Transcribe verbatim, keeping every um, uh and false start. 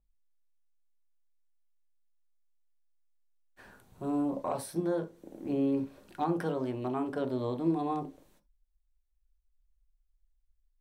Aslında Ankaralıyım ben. Ankara'da doğdum ama